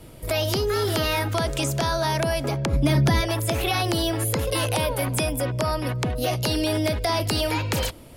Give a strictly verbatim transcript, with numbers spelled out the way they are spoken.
Таяние, фотки с полароида на память сохраним. И этот день запомни, я именно таким.